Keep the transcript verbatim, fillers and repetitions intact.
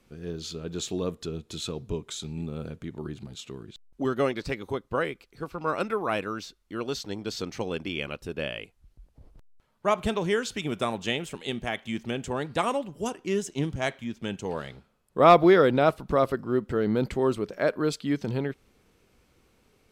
Is I just love to, to sell books and uh, have people read my stories. We're going to take a quick break. Hear from our underwriters. You're listening to Central Indiana Today. Rob Kendall here, speaking with Donald James from Impact Youth Mentoring. Donald, what is Impact Youth Mentoring? Rob, we are a not-for-profit group pairing mentors with at-risk youth in Henderson.